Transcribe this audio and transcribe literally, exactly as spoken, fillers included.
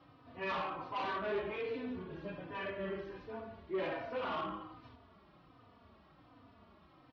Now, as far as medications with the sympathetic nervous system, you have some